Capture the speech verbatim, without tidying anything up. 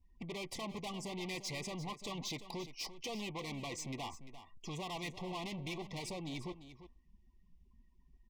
십일월 트럼프 당선인의 재선 확정 직후 축전을 보낸 바 있습니다. 두 사람의 통화는 미국 대선 이후